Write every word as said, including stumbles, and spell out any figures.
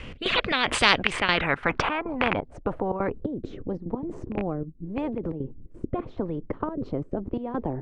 He had not sat beside her for ten minutes before each was once more vividly, specially conscious of the other.